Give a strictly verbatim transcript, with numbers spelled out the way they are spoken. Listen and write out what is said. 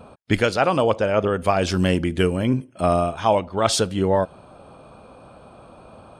because I don't know what that other advisor may be doing, uh, how aggressive you are.